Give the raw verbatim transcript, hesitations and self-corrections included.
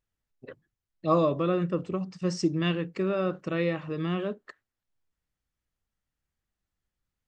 اه، بلد انت بتروح تفسي دماغك كده، تريح دماغك.